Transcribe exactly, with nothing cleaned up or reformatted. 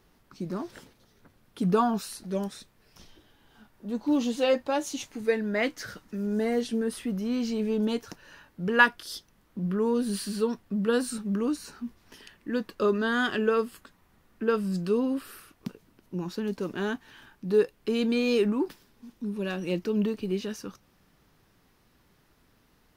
qui danse. Qui danse, danse. Du coup, je ne savais pas si je pouvais le mettre, mais je me suis dit, j'y vais mettre Black Blouson, Blues, Blues, le tome un, Love, Love Dove, bon, c'est le tome un, de Aimé Lou. Voilà, il y a le tome deux qui est déjà sorti.